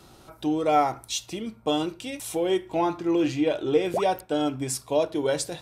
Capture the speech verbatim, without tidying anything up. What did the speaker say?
Steampunk foi com a trilogia Leviathan, de Scott Westerton.